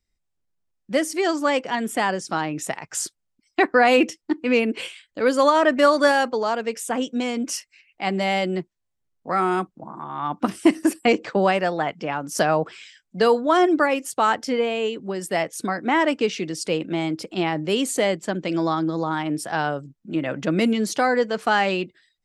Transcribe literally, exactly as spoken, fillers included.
this feels like unsatisfying sex, right? I mean, there was a lot of buildup, a lot of excitement, and then womp womp. It's like quite a letdown. So the one bright spot today was that Smartmatic issued a statement, and they said something along the lines of, you know, Dominion started the fight.